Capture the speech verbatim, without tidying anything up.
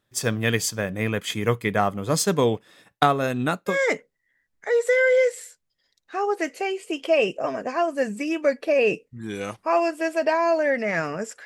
měli své nejlepší roky dávno za sebou, ale na to... What? Are you serious? How was a tasty cake? Oh my God, how was a zebra cake? Yeah. How was this a dollar now? It's